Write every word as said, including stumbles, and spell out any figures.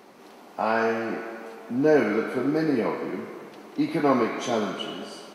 I know that for many of you, economic challenges